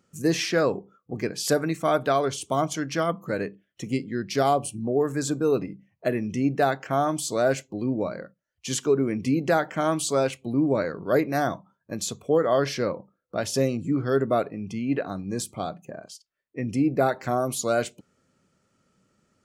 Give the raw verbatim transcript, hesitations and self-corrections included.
This show will get a seventy-five dollars sponsored job credit to get your jobs more visibility at Indeed.com slash Blue Wire. Just go to Indeed.com slash Blue Wire right now and support our show by saying you heard about Indeed on this podcast. Indeed.com slash